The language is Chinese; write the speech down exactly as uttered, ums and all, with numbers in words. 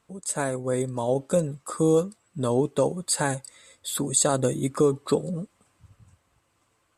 斗菜为毛茛科耧斗菜属下的一个种。